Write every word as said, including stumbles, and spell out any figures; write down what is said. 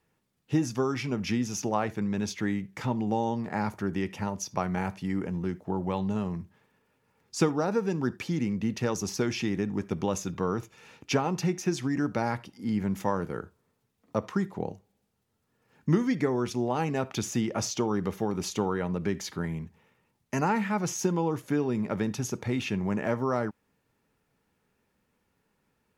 His version of Jesus' life and ministry come long after the accounts by Matthew and Luke were well known. So rather than repeating details associated with the blessed birth, John takes his reader back even farther. A prequel. Moviegoers line up to see a story before the story on the big screen, and I have a similar feeling of anticipation whenever I